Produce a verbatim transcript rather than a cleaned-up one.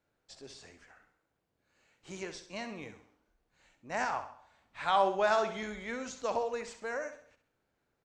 He's the Savior. He is in you. Now, how well you use the Holy Spirit